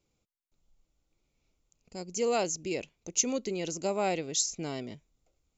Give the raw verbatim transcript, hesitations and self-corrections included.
как дела сбер почему ты не разговариваешь с нами